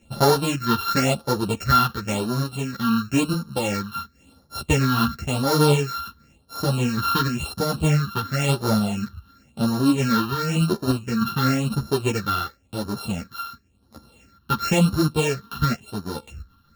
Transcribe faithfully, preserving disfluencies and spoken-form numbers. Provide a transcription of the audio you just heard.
holding the strap over the top of that limousine and didn't budge, spinning on kilometers, sending the city sprinting to half line, and leaving a wound we've been trying to forget about ever since. But some people can't forget.